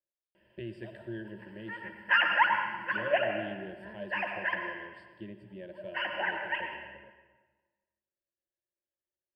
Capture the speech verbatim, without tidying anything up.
Basic career information. Where are we with Heisman Trophy winners getting to the N F L and making football?